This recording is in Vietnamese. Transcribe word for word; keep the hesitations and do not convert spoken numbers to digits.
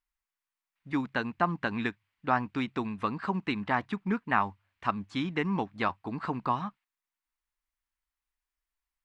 Dù tận tâm tận lực, Đoàn Tùy Tùng vẫn không tìm ra chút nước nào, thậm chí đến một giọt cũng không có.